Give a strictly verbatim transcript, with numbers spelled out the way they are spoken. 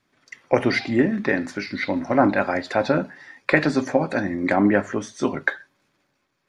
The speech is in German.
Otto Stiel, der inzwischen schon Holland erreicht hatte, kehrte sofort an den Gambia-Fluss zurück.